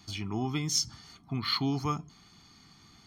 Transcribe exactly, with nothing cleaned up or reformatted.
de nuvens, com chuva